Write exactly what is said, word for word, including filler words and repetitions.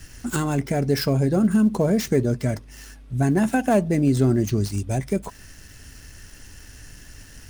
عملکرد شاهدان هم کاهش پیدا کرد و نه فقط به میزان جزئی بلکه